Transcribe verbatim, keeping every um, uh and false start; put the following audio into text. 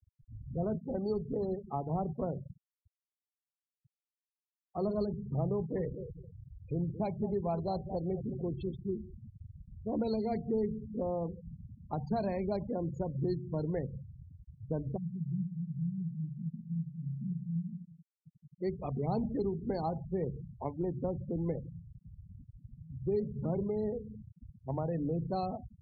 गलतफहमियों के आधार पर अलग अलग स्थानों पे हिंसा की भी वारदात करने की कोशिश की, तो हमें लगा कि अच्छा रहेगा कि हम सब देश भर में जनता एक अभियान के रूप में आज से अगले दस दिन में देश भर में हमारे नेता